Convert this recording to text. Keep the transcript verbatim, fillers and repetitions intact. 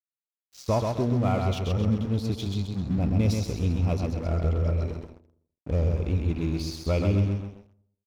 ساخت اون ورزشگاه میتونست یه چیزی نصف این هزینه برداره برای انگلیس، ولی